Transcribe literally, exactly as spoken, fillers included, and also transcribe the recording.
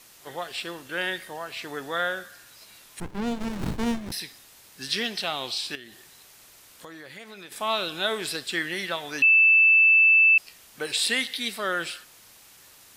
for what she would drink, for what she would wear, for all the things the Gentiles see. For your heavenly Father knows that you need all these. But seek ye first